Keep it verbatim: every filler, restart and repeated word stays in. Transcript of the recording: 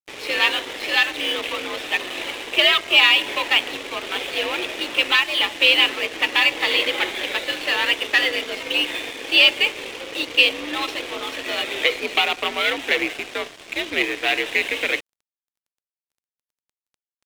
ciudadanos, ciudadanos lo conozcan. Creo que hay poca información y que vale la pena rescatar esta ley de participación ciudadana que está desde dos mil siete y que no se conoce todavía. Y para promover un plebiscito, ¿qué es necesario? ¿Qué, qué se requiere?